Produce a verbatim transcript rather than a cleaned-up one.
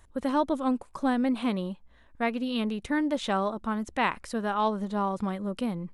With the help of Uncle Clem and Henny, Raggedy Andy turned the shell upon its back so that all of the dolls might look in.